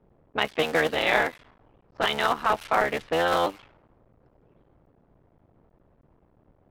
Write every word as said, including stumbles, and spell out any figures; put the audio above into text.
my finger there so I know how far to fill.